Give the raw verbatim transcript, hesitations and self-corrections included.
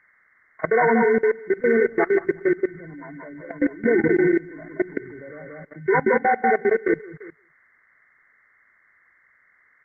ಅದರ ಒಂದು